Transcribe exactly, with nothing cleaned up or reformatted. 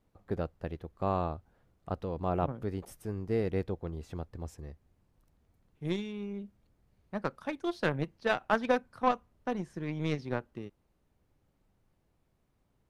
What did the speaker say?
パックだったりとか、あとまあラッはい。プに包んで冷凍庫にしまってますね。へえ。なんか解凍したらめっちゃ味が変わったりするイメージがあって、